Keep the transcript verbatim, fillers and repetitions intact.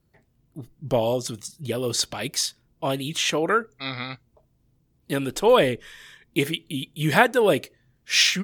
balls with yellow spikes on each shoulder. Mm-hmm. And the toy, if you, you had to like shoot